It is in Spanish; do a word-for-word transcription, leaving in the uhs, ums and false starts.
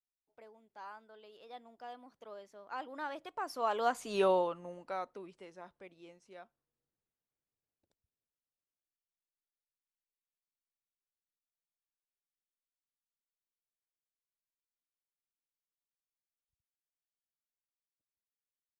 preguntándole y ella nunca demostró eso. ¿Alguna vez te pasó algo así o nunca tuviste esa experiencia?